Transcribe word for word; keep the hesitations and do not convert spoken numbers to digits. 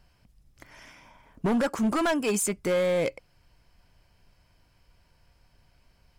뭔가 궁금한 게 있을 때